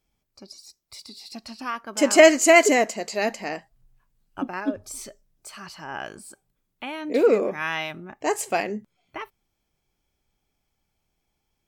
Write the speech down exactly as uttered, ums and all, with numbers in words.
to talk about about tatas and true crime. That's fun. That